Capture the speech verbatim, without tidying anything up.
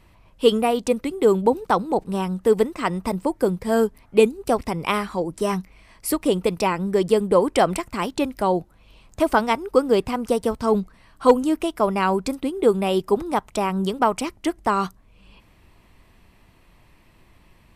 Hiện nay trên tuyến đường bốn tổng một nghìn từ Vĩnh Thạnh, thành phố Cần Thơ đến Châu Thành A, Hậu Giang, xuất hiện tình trạng người dân đổ trộm rác thải trên cầu. Theo phản ánh của người tham gia giao thông, hầu như cây cầu nào trên tuyến đường này cũng ngập tràn những bao rác rất to.